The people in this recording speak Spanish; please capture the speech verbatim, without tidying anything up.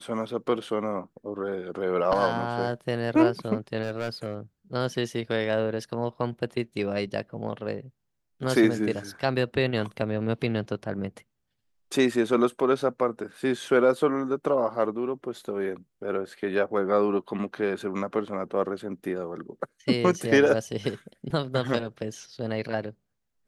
son esa persona o re, re brava o no sé. Ah, tienes razón, tienes razón. No, sí, sí, juega duro, es como competitivo ahí ya como re... No, sí, Sí, sí, sí. mentiras. Cambio de opinión, cambio mi opinión totalmente. Sí, sí, solo es por esa parte. Si fuera solo el de trabajar duro, pues está bien. Pero es que ya juega duro como que de ser una persona toda resentida o algo. Sí, sí, algo Mentira. así. No, no, pero pues suena ahí raro.